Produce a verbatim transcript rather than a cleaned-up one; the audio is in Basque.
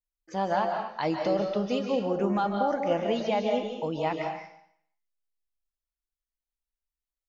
da, aitortu digu Burumapur gerrillari ohiak.